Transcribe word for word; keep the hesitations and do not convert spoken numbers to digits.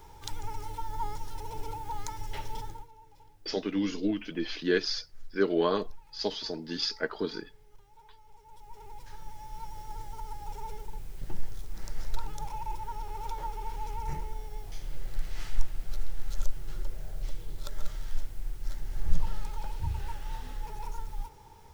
soixante-douze route des Flies, zéro un, cent soixante-dix à Creuset.